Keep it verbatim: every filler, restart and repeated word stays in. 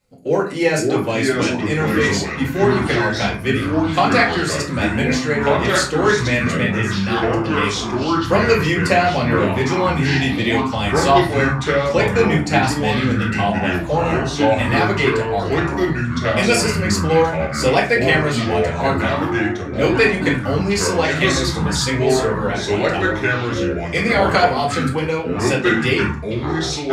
or E S device web interface before you can archive video. Contact your system administrator if storage management is not enabled. From the View tab on your Vigil and Unity Video Client software, click the New Task menu in the top left corner and navigate to Archive. In the System Explorer, select the cameras you want to archive. Note that you can only select cameras from a single server at one time. In the Archive Options window, set the date,